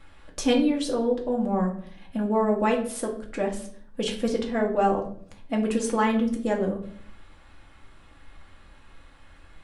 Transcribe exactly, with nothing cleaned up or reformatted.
ten years old or more, and wore a white silk dress which fitted her well, and which was lined with yellow.